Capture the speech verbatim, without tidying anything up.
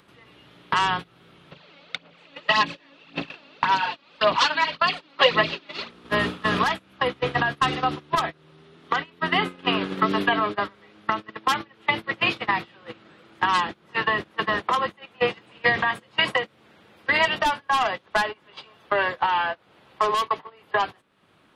Um, that, uh, so automatic license plate recognition, the, the license plate thing that I was talking about before. Money for this came from the federal government, from the Department of Transportation, actually, uh, to the to the public safety agency here in Massachusetts, three hundred thousand dollars to buy these machines for uh, for local police throughout the